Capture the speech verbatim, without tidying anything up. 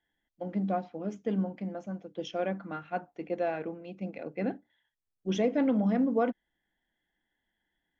ممكن تقعد في هوستل، ممكن مثلا تتشارك مع حد كده روم ميتنج او كده. وشايفه انه مهم برضه